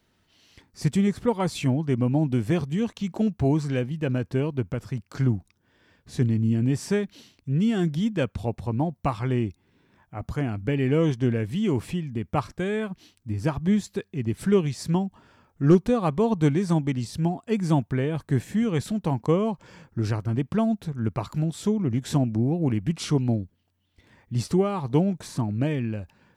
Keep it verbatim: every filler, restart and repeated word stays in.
C'est une exploration des moments de verdure qui composent la vie d'amateur de Patrick Cloux. Ce n'est ni un essai, ni un guide à proprement parler. Après un bel éloge de la vie au fil des parterres, des arbustes et des fleurissements, l'auteur aborde les embellissements exemplaires que furent et sont encore le Jardin des Plantes, le Parc Monceau, le Luxembourg ou les Buttes Chaumont. L'histoire donc s'en mêle,